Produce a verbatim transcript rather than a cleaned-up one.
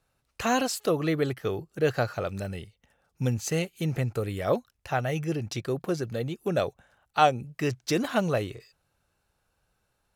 थार स्ट'क लेबेलखौ रोखा खालामनानै मोनसे इनभेन्टरिआव थानाय गोरोन्थिखौ फोजोबनायनि उनाव आं गोजोन हां लायो।